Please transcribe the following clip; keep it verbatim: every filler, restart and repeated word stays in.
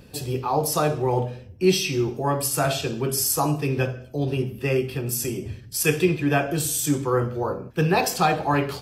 to the outside world issue or obsession with something that only they can see. Sifting through that is super important. The next type are a